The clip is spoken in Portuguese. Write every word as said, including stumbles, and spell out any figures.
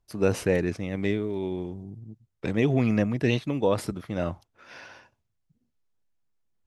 da série, assim, é meio. É meio ruim, né? Muita gente não gosta do final.